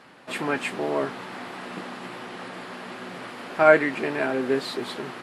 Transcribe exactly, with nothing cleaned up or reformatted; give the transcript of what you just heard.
much more hydrogen out of this system.